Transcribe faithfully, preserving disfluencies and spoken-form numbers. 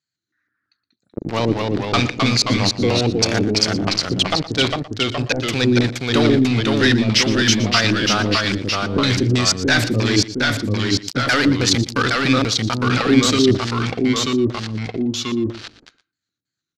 Well, well, well, I'm, I'm, I'm small, definitely, definitely, don't, don't read, don't read mine, mine, mine, he's definitely, definitely, very missing person, very missing person, also, also, also,